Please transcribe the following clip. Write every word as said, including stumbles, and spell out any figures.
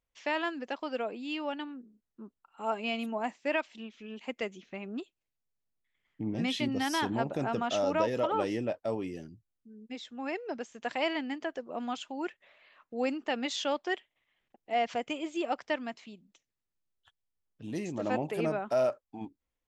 فعلا بتاخد رأيي، وانا م... آه يعني مؤثرة في ال- في الحتة دي، فاهمني؟ مش ماشي، ان انا بس ممكن ابقى تبقى مشهورة دايرة وخلاص. قليلة قوي يعني. مش مهم، بس تخيل ان انت تبقى مشهور وانت مش شاطر، آه، فتأذي اكتر ما تفيد. ليه؟ ما انا استفدت ايه ممكن بقى؟ ابقى م-